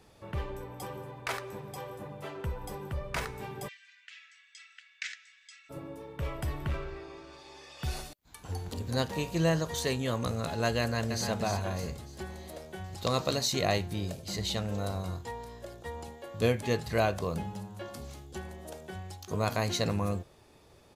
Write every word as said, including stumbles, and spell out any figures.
Nakikilala ko sa inyo ang mga alaga namin sa bahay. Ito nga pala si Ivy, isa siyang uh, bearded dragon. Kumakain siya ng mga